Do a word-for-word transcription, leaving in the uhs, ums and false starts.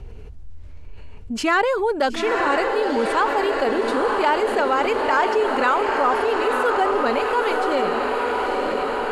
જ્યારે હું દક્ષિણ ભારતની મુસાફરી કરું છું ત્યારે સવારે તાજી ગ્રાઉન્ડ કોફીની સુગંધ મને ગમે છે.